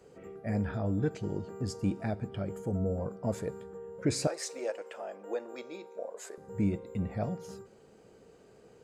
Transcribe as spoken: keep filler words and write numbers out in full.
and how little is the appetite for more of it, precisely at a time when we need more of it, be it in health,